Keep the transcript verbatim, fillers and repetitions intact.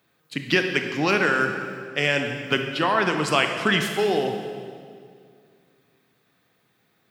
to get the glitter, and the jar that was like pretty full